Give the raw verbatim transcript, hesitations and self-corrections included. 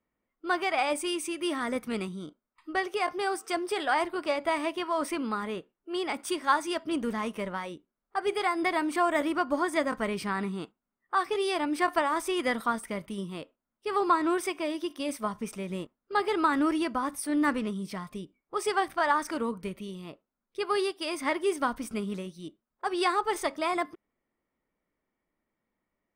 मगर ऐसी सीधी हालत में नहीं, बल्कि अपने उस चमचे लॉयर को कहता है कि वो उसे मारे। मीन अच्छी खासी अपनी धुलाई करवाई। अब इधर अंदर रमशा और अरीबा बहुत ज्यादा परेशान हैं। आखिर ये रमशा फराज से ही दरख्वास्त करती है कि वो मानूर से कहे कि केस वापस ले ले, मगर मानूर ये बात सुनना भी नहीं चाहती। उसी वक्त फराज को रोक देती है कि वो ये केस हरगिज वापस नहीं लेगी। अब यहाँ पर सकलैन